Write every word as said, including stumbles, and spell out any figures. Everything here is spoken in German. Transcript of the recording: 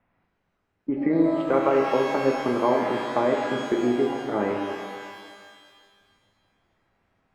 Sie fühlen sich dabei außerhalb von Raum und Zeit und für ewig frei.